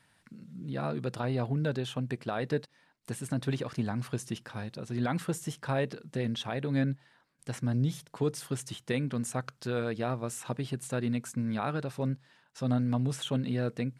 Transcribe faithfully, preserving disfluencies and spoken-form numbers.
ja über drei Jahrhunderte schon begleitet. Das ist natürlich auch die Langfristigkeit. Also die Langfristigkeit der Entscheidungen, dass man nicht kurzfristig denkt und sagt, äh, ja, was habe ich jetzt da die nächsten Jahre davon, sondern man muss schon eher denken,